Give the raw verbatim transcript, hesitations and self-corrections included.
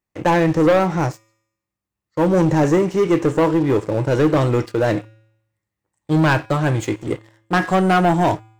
در انتظارم هست. شما منتظرین که یک اتفاقی بیفته، منتظر دانلود شدنی. اون متن همین شکلیه. مکان نماها